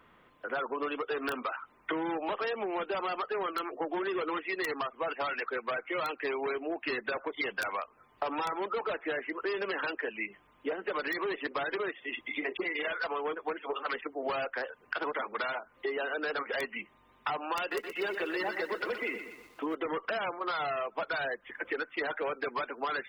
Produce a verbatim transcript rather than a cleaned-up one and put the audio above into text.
da ta gwamnoni matsayin memba. To matsayin mu dama matsayin wannan gwamnoni wannan shi ne masu ba da shawara ne kai ba cewa an kai wai mu ke yadda ko yadda ba. Amma mun ɗauka cewa shi matsayin na mai hankali ya san ba da bane shi ba da bane shi ya ce ya zama wani wani shugaban mai shigowa kasa kwata guda ya ana da mashi I D. Amma da shi hankali haka ko da mace to da mu tsaya muna faɗa cikace na ce haka wanda ba ta kuma